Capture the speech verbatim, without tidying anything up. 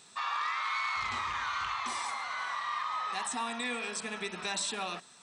That's how I knew it was going to be the best show.